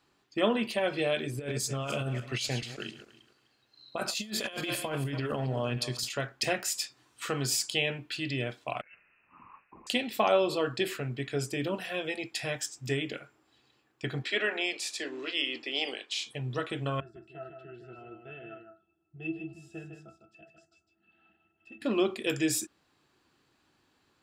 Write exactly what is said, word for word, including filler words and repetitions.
The only caveat is that it's not one hundred percent free. Let's use AbiFind Reader Online to extract text from a scanned P D F file. Scanned files are different because they don't have any text data. The computer needs to read the image and recognize the characters that are there, making sense of the text. Take a look at this